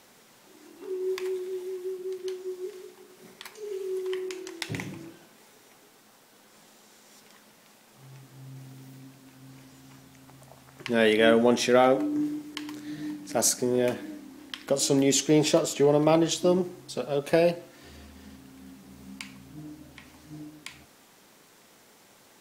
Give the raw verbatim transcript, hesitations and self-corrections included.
There you go, once you're out, it's asking you, got some new screenshots, do you want to manage them? So okay.